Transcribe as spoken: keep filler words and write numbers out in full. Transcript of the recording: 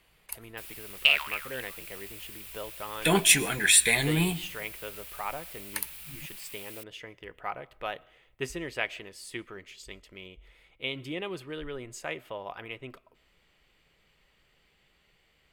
I mean, that's because I'm a product marketer, and I think everything should be built on... Don't you understand the me? strength of the product, and you, you should stand on the strength of your product. But this intersection is super interesting to me. And Deanna was really, really insightful. I mean, I think